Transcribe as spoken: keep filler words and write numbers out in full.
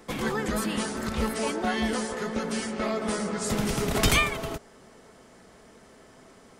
Blue team is in the lead.